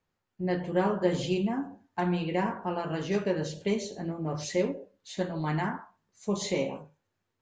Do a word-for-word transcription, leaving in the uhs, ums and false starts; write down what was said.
Natural d'Egina, emigrà a la regió que després, en honor seu, s'anomenà Focea.